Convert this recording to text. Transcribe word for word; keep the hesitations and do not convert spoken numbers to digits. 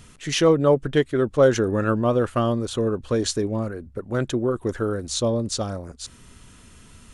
She showed no particular pleasure when her mother found the sort of place they wanted, but went to work with her in sullen silence.